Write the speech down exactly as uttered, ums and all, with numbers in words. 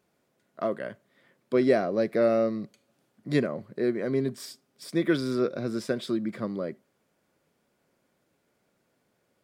Okay. But yeah, like, um, you know, it, I mean, it's, sneakers is, has essentially become like